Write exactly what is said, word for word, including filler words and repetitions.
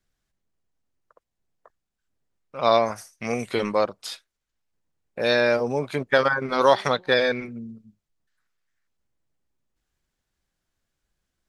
اه ممكن برضه. آه وممكن كمان نروح مكان.